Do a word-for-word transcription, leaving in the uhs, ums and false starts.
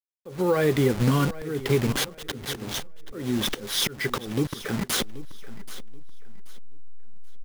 A variety of non-irritating substances are used as surgical lubricants.